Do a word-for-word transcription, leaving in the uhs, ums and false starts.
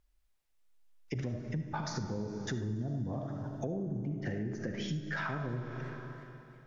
It was impossible to remember all the details that he covered